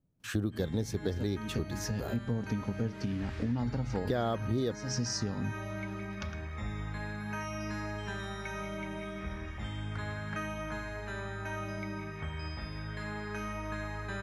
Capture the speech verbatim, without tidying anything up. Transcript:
शुरू करने से पहले एक छोटी सी बात, क्या आप भी अपनी